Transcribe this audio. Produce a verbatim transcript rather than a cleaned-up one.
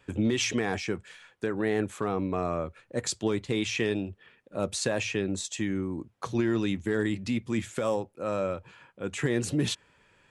mishmash of that ran from uh, exploitation obsessions to clearly very deeply felt uh, uh, transmission.